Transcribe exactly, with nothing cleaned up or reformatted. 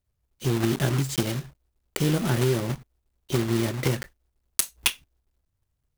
i wi abicel, kilo aryo i wi adek.